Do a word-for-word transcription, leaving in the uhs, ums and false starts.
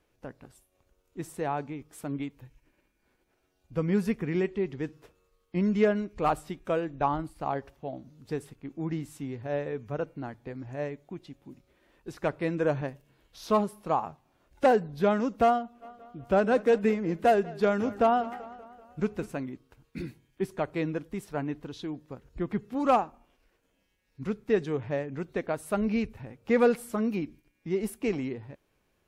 तटस्थ। इससे आगे एक संगीत है, the music related with Indian classical dance art form, जैसे कि उड़ीसी है, भरतनाट्यम है, कुचिपुड़ी। इसका केंद्र है सहस्त्रार, तज्जणुता तनक धीमी तज्जणुता, नृत्य संगीत। इसका केंद्र तीसरा नेत्र से ऊपर, क्योंकि पूरा नृत्य जो है, नृत्य का संगीत है, केवल संगीत, ये इसके लिए है।